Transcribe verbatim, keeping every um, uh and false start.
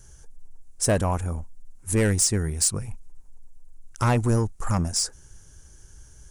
said Otto, very seriously. "I will promise."